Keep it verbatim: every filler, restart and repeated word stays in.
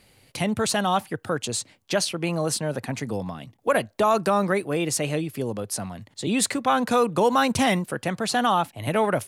ten percent off your purchase just for being a listener of the Country Gold Mine. What a doggone great way to say how you feel about someone. So use coupon code gold mine ten for ten percent off and head over to